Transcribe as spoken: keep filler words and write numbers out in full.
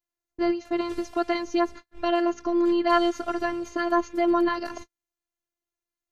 de diferentes potencias para las comunidades organizadas de monagas.